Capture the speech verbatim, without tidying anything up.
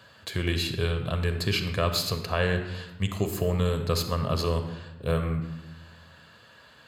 Natürlich, äh, an den Tischen gab es zum Teil Mikrofone, dass man also ähm,